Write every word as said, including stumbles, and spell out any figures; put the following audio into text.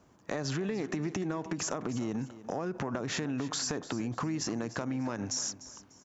As drilling activity now picks up again, oil production looks set to increase in the coming months.